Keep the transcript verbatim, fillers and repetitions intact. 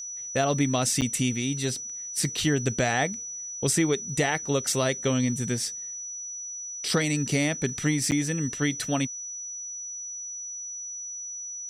That'll be must-see T V. Just secured the bag. We'll see what Dak looks like going into this training camp and preseason and pre twenty.